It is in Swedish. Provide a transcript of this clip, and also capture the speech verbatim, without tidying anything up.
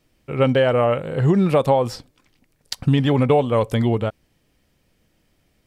renderar hundratals miljoner dollar åt den goda